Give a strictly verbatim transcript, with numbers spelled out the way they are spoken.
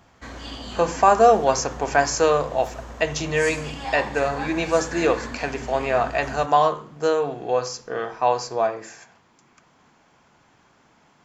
Her father was a professor of engineering at the University of California and her mother was a housewife.